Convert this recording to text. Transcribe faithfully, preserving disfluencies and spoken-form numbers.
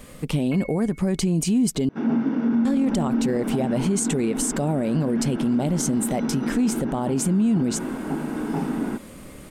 cocaine or the proteins used in. Tell your doctor if you have a history of scarring or taking medicines that decrease the body's immune response.